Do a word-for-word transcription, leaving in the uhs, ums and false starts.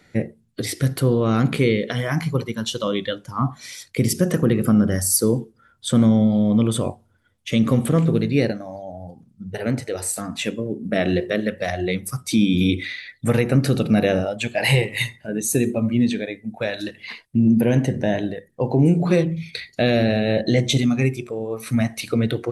Eh, rispetto a anche, eh, anche quelle dei calciatori in realtà, che rispetto a quelle che fanno adesso, sono, non lo so, cioè in confronto quelle lì erano veramente devastanti, cioè proprio belle, belle, belle. Infatti vorrei tanto tornare a giocare, ad essere bambini e giocare con quelle, Mm, veramente belle. O comunque eh, leggere magari tipo fumetti come Topo